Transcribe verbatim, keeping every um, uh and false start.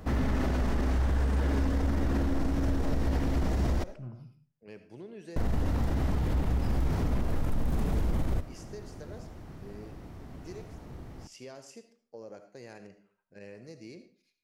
Ve bunun üzerine ister istemez e, direkt siyaset olarak da yani e, ne diyeyim